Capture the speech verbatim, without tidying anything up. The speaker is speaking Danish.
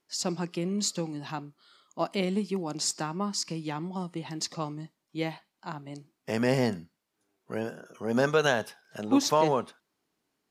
som har gennemstunget ham, og alle jordens stammer skal jamre ved hans komme. Ja, amen. Amen. Remember that and look forward.